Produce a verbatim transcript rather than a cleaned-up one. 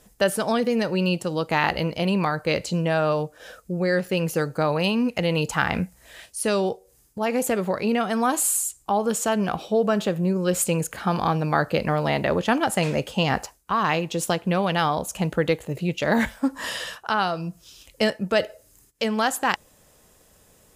That's the only thing that we need to look at in any market to know where things are going at any time. So like I said before, you know, unless all of a sudden a whole bunch of new listings come on the market in Orlando, which I'm not saying they can't. I, just like no one else, can predict the future. um, but unless that